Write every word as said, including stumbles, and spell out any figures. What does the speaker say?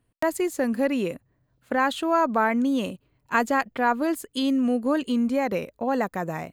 ᱯᱷᱚᱨᱟᱥᱤ ᱥᱟᱸᱜᱷᱟᱨᱤᱭᱟᱹ ᱯᱷᱨᱟᱥᱳᱣᱟ ᱵᱟᱨᱱᱤᱭᱮ ᱟᱡᱟᱜ 'ᱴᱨᱟᱵᱷᱮᱞᱥ ᱤᱱ ᱢᱩᱜᱷᱚᱞ ᱤᱱᱰᱤᱭᱟ' ᱨᱮ ᱚᱞ ᱟᱠᱟᱫᱟᱭ ᱾